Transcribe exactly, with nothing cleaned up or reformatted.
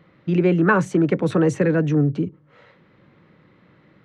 i livelli massimi che possono essere raggiunti.